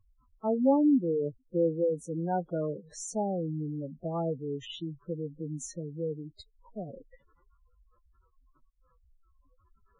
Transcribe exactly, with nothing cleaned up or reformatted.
I wonder if there was another saying in the Bible she could have been so ready to quote.